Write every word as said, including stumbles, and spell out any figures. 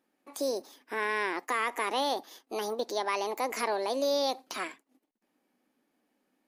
थी। हाँ का करे नहीं बिटिया वाले का घर ले ले एक था।